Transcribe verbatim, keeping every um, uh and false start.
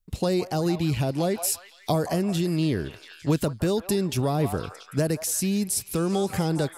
play L E D headlights are engineered with a built-in driver that exceeds thermal conductivity